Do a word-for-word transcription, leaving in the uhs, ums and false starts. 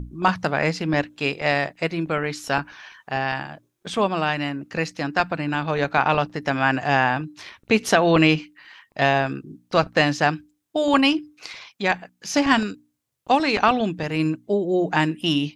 mahtava esimerkki Edinburghissa. Suomalainen Christian Tapaninaho, joka aloitti tämän pizzauuni-tuotteensa Uuni. Ja sehän oli alun perin U U N I,